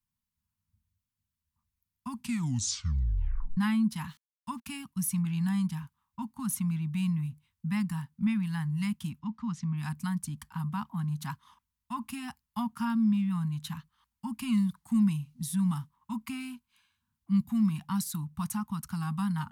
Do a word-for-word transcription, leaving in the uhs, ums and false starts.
Oke osimiri Niger, Oke osimiri Niger, Oke osimiri Benue, Berger, Maryland, Lekki, Oke osimiri Atlantic, Aba, Onitsha, Oke Ọka mmiri Onitsha, Oke nkume Zuma, Oke nkume Aso, Port Harcourt, Calabar na